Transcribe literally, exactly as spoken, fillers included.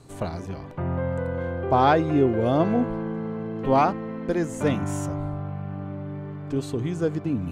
frase, ó. Pai, eu amo tua presença. Teu sorriso é vida em mim.